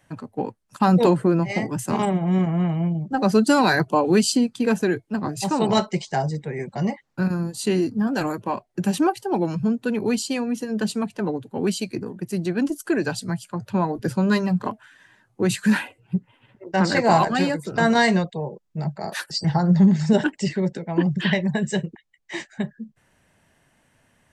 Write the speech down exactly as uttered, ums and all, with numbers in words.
なんかこう、関そう東風の方ね。がさ、うんうんうんうん。なんかそっちの方がやっぱ美味しい気がする。なんかしまあ、育かも、ってきた味というかね。うん、し、なんだろう、やっぱ、だし巻き卵も本当に美味しいお店のだし巻き卵とか美味しいけど、別に自分で作るだし巻き卵ってそんなになんか美味しくない出から、やっぱ汁がちょっと甘いやつの方、汚いのと、なんか市販のものだっていうことが問題なんじゃない？